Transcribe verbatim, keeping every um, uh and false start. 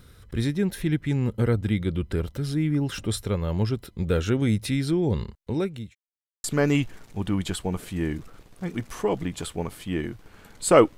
Президент Филиппин Родриго Дутерте заявил, что страна может даже выйти из ООН. Логично. Many, or do we just want a few? I think we probably just want a few. So,